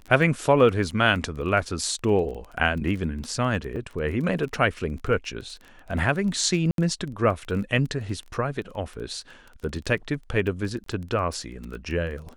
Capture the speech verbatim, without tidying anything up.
Having followed his man to the latter's store, and even inside it, where he made a trifling purchase, and having seen Mister Grufton enter his private office, the detective paid a visit to Darcy in the jail.